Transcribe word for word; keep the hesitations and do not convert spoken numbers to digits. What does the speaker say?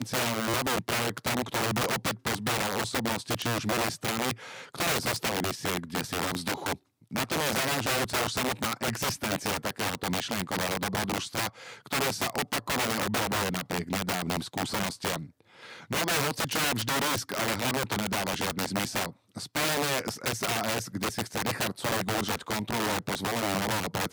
novým projektom, ktorý by opäť pozbieral osobnosti, či už milej strany, ktoré zostali visieť kdesi vo vzduchu. Na tom je zarážajúca už samotná existencia takéhoto myšlienkového dobrodružstva, ktoré sa opakovane objavuje napriek nedávnym skúsenostiam. Nové hocičo je vždy risk, ale hlavne to nedáva žiadny zmysel. Spojenie s es a es, kde si chce Richard Sulík udržať kontrolu aj po zvolení nového